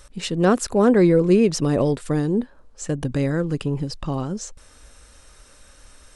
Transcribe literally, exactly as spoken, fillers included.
"You should not squander your leaves, my old friend," said the bear, licking his paws.